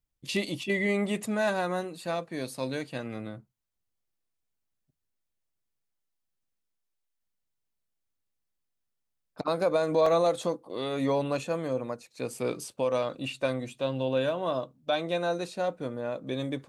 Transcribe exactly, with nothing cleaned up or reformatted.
İki, iki gün gitme hemen şey yapıyor, salıyor kendini. Kanka ben bu aralar çok e, yoğunlaşamıyorum açıkçası spora işten güçten dolayı ama ben genelde şey yapıyorum ya. Benim bir